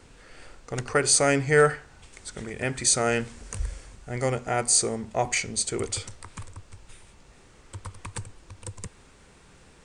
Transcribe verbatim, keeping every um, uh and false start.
I'm going to create a sign here. It's going to be an empty sign. I'm going to add some options to it.